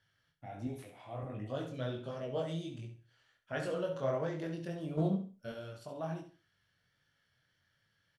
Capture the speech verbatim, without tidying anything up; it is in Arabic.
قاعدين في الحر لغاية ما الكهربائي يجي. عايز اقول لك الكهربائي جالي تاني يوم، آه، صلح لي